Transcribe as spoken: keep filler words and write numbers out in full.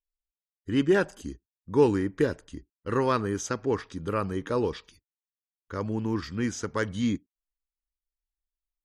Ребятки, голые пятки, рваные сапожки, драные колошки. Кому нужны сапоги?